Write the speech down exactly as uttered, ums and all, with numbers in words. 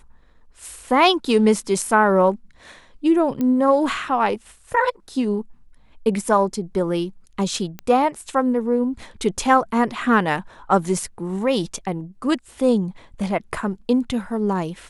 "Thank you, Mister Sorrel. You don't know how I thank you," exulted Billy, as she danced from the room to tell Aunt Hannah of this great and good thing that had come into her life.